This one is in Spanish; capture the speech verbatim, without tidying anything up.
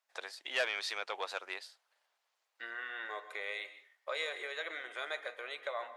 tres. Y a mí sí me tocó hacer diez. Mmm, ok. Oye, y ahorita que me mencionas mecatrónica va un